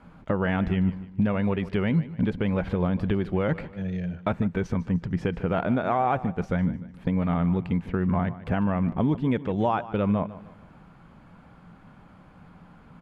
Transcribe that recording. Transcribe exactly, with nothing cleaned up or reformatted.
around him knowing what he's doing and just being left alone to do his work. Yeah, yeah. I think there's something to be said for that. And I think the same thing when I'm looking through my camera. I'm, I'm looking at the light, but I'm not